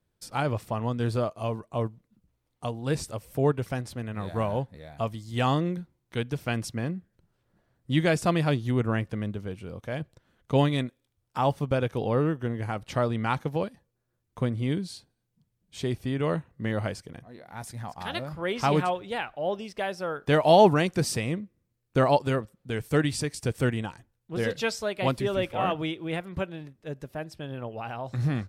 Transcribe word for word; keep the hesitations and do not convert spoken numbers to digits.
I have a fun one. There's a a a, a list of four defensemen in a yeah, row yeah. of young, good defensemen. You guys tell me how you would rank them individually, okay? Going in alphabetical order, we're going to have Charlie McAvoy, Quinn Hughes, Shea Theodore, Miro Heiskanen. Are you asking how? It's kind of crazy how, how yeah, all these guys are. They're all ranked the same. They're all they're they're thirty-six to thirty-nine. Was they're it just like one, I feel two, like four. oh we we haven't put in a defenseman in a while? Mm-hmm.